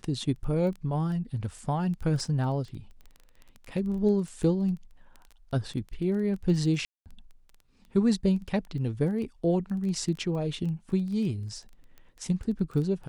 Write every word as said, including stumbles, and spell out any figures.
with a superb mind and a fine personality, capable of filling a superior position, who has been kept in a very ordinary situation for years, simply because of